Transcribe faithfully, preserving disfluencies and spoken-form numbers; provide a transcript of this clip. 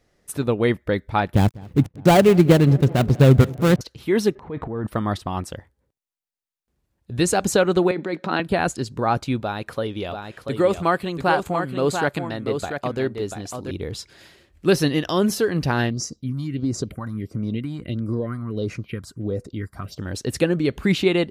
to the Wave Break Podcast. Excited to get into this episode, but first, here's a quick word from our sponsor. This episode of the Wave Break Podcast is brought to you by Klaviyo, by Klaviyo. the growth marketing the platform growth marketing most platform recommended most by recommended other business by other... leaders. Listen, in uncertain times, you need to be supporting your community and growing relationships with your customers. It's going to be appreciated